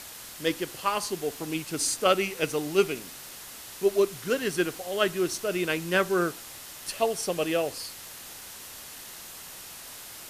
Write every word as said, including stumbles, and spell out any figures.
make it possible for me to study as a living. But what good is it if all I do is study and I never tell somebody else?